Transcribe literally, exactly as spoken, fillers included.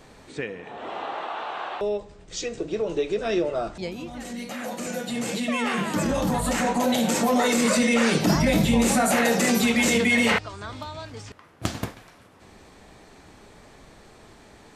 せーきちんと議論できないような。いや、いいじゃない。ようこそここに、この意味尻に元気にさせる電気ビリビリ。ナンバーワンですよ。